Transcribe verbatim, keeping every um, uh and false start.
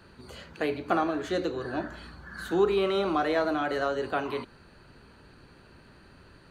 Right, இப்போ நம்ம விஷயத்துக்கு வருவோம். சூரியனே மறையாத நாடு ஏதாவது இருக்கான்னு கேட்டி